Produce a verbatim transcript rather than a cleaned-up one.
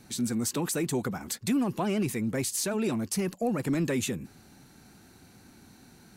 in the stocks they talk about. Do not buy anything based solely on a tip or recommendation.